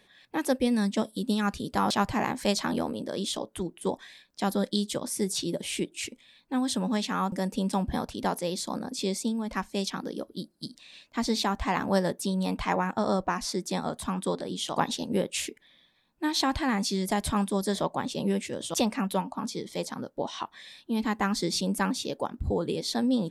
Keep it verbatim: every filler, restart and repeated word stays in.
那这边呢就一定要提到萧泰然非常有名的一首著作，叫做一九四七的序曲。那为什么会想要跟听众朋友提到这一首呢？其实是因为它非常的有意义，它是萧泰然为了纪念台湾二二八事件而创作的一首管弦乐曲。那萧泰然其实在创作这首管弦乐曲的时候，健康状况其实非常的不好，因为他当时心脏血管破裂，生命